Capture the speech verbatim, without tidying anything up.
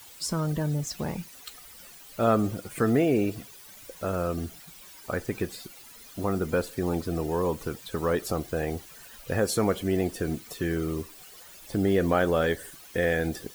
song done this way? Um, for me, um, I think it's one of the best feelings in the world to, to write something that has so much meaning to to to me in my life, and